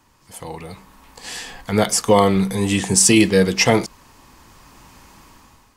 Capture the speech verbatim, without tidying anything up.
the folder, and that's gone, and you can see there the trans